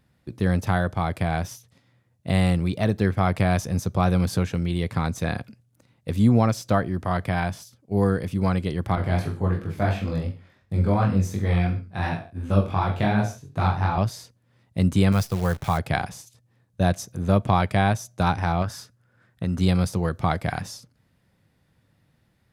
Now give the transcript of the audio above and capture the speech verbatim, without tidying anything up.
their entire podcast, and we edit their podcast and supply them with social media content. If you want to start your podcast, or if you want to get your podcast recorded professionally, then go on Instagram at the podcast dot house and D M us the word podcast. That's the podcast dot house and D M us the word podcast.